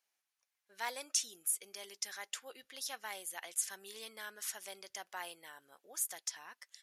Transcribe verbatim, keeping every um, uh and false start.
Valentins, in der Literatur üblicherweise als Familienname verwendeter Beiname Ostertag,